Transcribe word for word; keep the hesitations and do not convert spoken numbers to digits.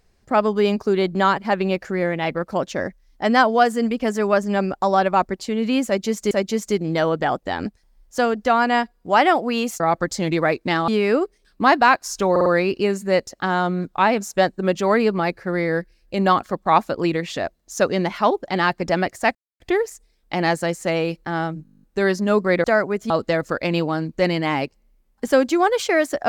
probably included not having a career in agriculture. And that wasn't because there wasn't a, a lot of opportunities. I just did, I just didn't know about them. So Donna, why don't we start opportunity right now? You, my backstory is that um, I have spent the majority of my career in not-for-profit leadership. So in the health and academic sectors. And as I say, um, there is no greater start with you out there for anyone than in ag. So do you want to share us